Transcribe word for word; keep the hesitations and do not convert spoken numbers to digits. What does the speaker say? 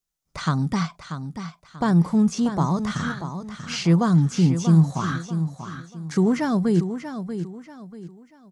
唐代，唐代，半空积宝塔，十望尽精华，竹绕为竹绕为竹绕为竹绕。